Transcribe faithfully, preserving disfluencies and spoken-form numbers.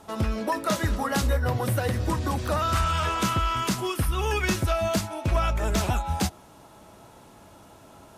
Mboka bibulange no musayi kuduka kusubizo kukwagala